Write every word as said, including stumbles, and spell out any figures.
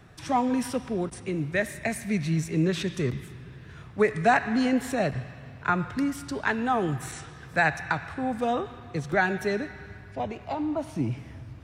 strongly supports Invest S V G's initiative. With that being said, I'm pleased to announce that approval is granted for the embassy